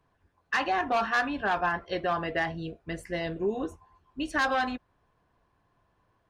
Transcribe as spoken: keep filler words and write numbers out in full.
اگر با همین روند ادامه دهیم مثل امروز می توانیم